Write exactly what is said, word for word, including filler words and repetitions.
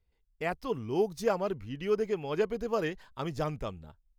এত লোক যে আমার ভিডিও দেখে মজা পেতে পারে আমি জানতাম না!